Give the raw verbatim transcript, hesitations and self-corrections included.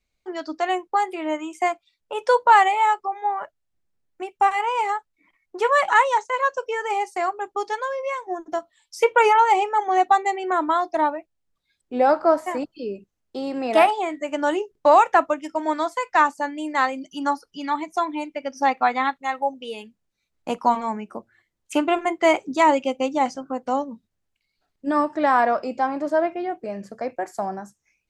tú te lo encuentras y le dices, ¿y tu pareja? Como mi pareja. Yo me, ay, hace rato que yo dejé ese hombre, pero ustedes no vivían juntos. Sí, pero yo lo dejé y me mudé pan de mi mamá otra vez. Loco, o sea, sí. Y mira, que hay gente que no le importa, porque como no se casan ni nada, y, y, no, y no son gente que tú sabes que vayan a tener algún bien económico. Simplemente ya, de que, que ya, eso fue todo. No, claro, y también tú sabes que yo pienso que hay personas